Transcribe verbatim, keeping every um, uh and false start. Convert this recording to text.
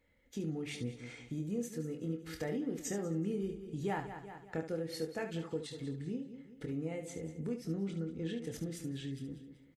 И мощный, единственный и неповторимый в целом мире «я», который все так же хочет любви, принятия, быть нужным и жить осмысленной жизнью.